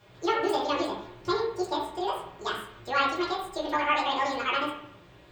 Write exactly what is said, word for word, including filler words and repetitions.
You don't lose it if you don't use it. Can you teach kids to do this? Yes. Do I teach my kids to control their heart rate variability and the heart methods?